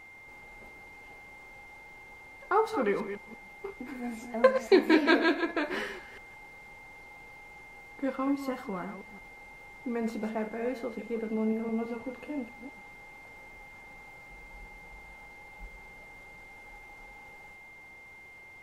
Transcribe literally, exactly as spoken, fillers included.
Oogschreeuw. Dat is oogschreeuw. Kun je gewoon zeggen hoor. Mensen begrijpen heus als ik je dat nog niet allemaal zo goed ken.